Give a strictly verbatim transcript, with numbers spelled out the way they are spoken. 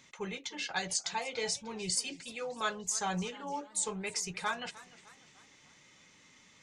Politisch als Teil des Municipio Manzanillo zum mexikanischen